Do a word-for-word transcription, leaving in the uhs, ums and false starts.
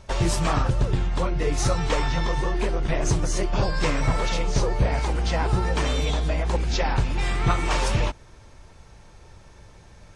It's mine. One day, someday, I'ma look at my past, I'ma say, oh damn, how I changed so fast. From a child from a man, a man from a child. My life's